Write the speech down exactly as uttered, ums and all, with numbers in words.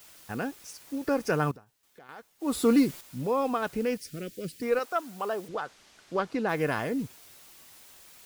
हैन स्कुटर चलाउँदा काको सोली म माथि नै छरपस्टिएर त मलाई वाक वाकी लागेर आयो नि।